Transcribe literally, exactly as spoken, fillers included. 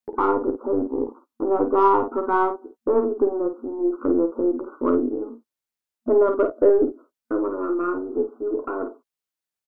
our the table, and that God provides everything that you need for your table for you. And number eight, I want to remind you that you are